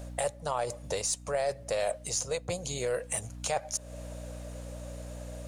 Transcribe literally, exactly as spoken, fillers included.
At night they spread their sleeping gear and kept